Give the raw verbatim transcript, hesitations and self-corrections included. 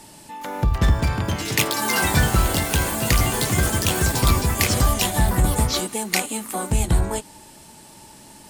You've been waiting for it, I'm waiting.